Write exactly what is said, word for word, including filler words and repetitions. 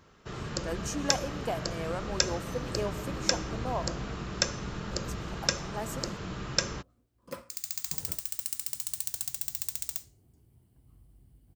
Don't you let him get near him, or you'll fin he'll finish up the lot. It's unpleasant.